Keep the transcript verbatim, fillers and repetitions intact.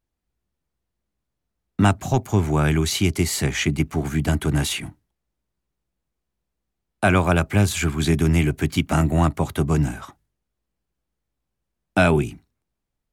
Ma propre voix, elle aussi, était sèche et dépourvue d'intonation. Alors à la place, je vous ai donné le petit pingouin porte-bonheur. Ah oui,